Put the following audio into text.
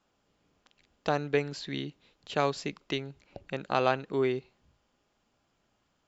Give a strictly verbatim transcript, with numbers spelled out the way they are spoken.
Tan Beng Swee Chau Sik Ting and Alan Oei